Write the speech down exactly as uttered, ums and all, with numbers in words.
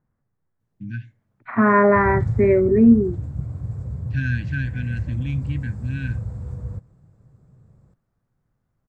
พาราเซลลิงใช่ใช่พาราเซลลิงที่แบบว่า